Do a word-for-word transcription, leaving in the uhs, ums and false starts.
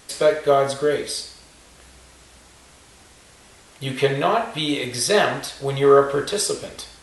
expect God's grace. You cannot be exempt when you're a participant.